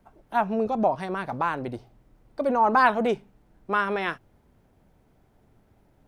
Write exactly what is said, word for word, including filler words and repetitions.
อ่ะมึงก็บอกให้มากลับบ้านไปดิก็ไปนอนบ้านเขาดิมาทำไมอ่ะ